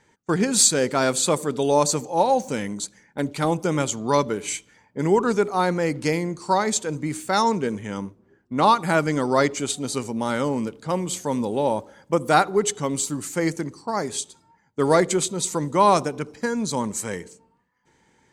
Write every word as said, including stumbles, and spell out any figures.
For his sake I have suffered the loss of all things and count them as rubbish, in order that I may gain Christ and be found in him, not having a righteousness of my own that comes from the law, but that which comes through faith in Christ, the righteousness from God that depends on faith.